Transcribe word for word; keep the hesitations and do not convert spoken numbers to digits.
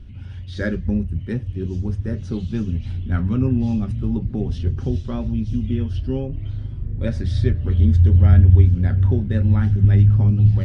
Shattered bones to death dealer, what's that so villain? Now run along, I'm still a boss. Your profile when you be all strong? Well, that's a shipwreck. You used to ride away when I pulled that line, cause now you calling them right.